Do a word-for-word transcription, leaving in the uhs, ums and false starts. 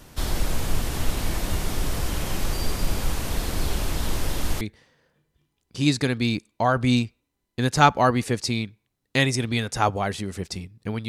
He's going to be R B in the top R B fifteen, and he's going to be in the top wide receiver fifteen. And when you